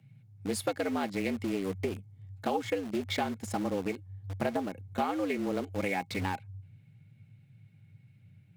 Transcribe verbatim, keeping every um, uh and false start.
விஸ்வகர்மா ஜெயந்தியையொட்டி கௌஷல் தீக்ஷாந்த் சமரோவில் பிரதமர் காணொலி மூலம் உரையாற்றினார்.